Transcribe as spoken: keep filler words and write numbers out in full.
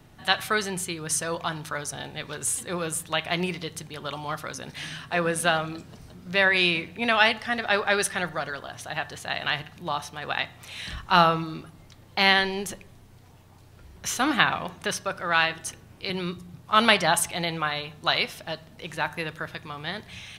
That frozen sea was so unfrozen. It was, it was like I needed it to be a little more frozen. I was um, very, you know, I had kind of, I, I was kind of rudderless, I have to say, and I had lost my way. Um, and somehow this book arrived in, on my desk and in my life at exactly the perfect moment.